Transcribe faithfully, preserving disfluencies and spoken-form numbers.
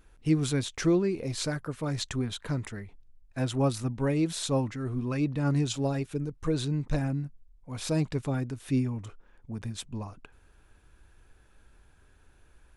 He was as truly a sacrifice to his country as was the brave soldier who laid down his life in the prison pen or sanctified the field with his blood.